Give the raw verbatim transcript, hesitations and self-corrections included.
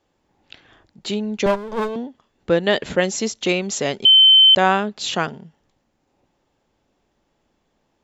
Jing Jun Hong, Bernard Francis James and Iskandar Shah